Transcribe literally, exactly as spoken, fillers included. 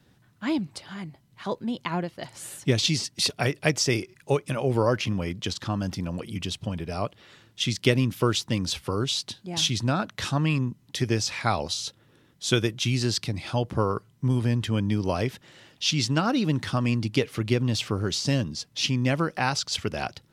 I am done. Help me out of this. Yeah, she's, I, I'd say in an overarching way, just commenting on what you just pointed out, she's getting first things first. Yeah. She's not coming to this house so that Jesus can help her move into a new life. She's not even coming to get forgiveness for her sins. She never asks for that.